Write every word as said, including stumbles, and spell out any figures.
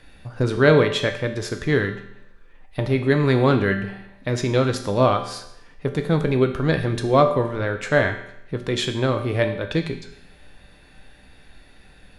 His railway check had disappeared, and he grimly wondered, as he noticed the loss, if the company would permit him to walk over their track if they should know he hadn't a ticket.